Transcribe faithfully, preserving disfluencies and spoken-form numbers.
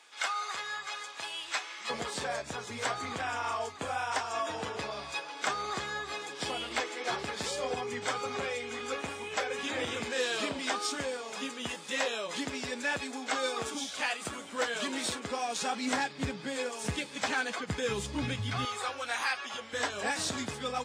Sad to be happy now, pal. Trying to make it out this stormy weather lane. We looking for better days. Give me a meal, give me a trill, give me a deal, give me a navy with wheels, two caddies with grills. Give me some cars, I'll be happy to build. Skip the counterfeit bills, screw Mickey D's, I want a happier meal. Actually feel I